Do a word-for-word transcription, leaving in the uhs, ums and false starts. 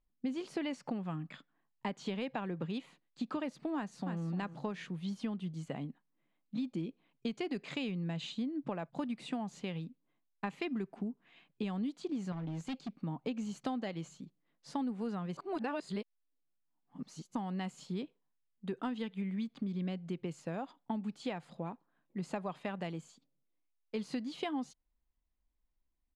Mais il se laisse convaincre, attiré par le brief qui correspond à son, à son approche ou vision du design. L'idée était de créer une machine pour la production en série, à faible coût et en utilisant les équipements existants d'Alessi, sans nouveaux investissements en acier de un virgule huit millimètres d'épaisseur, embouti à froid, le savoir-faire d'Alessi. Elle se différencie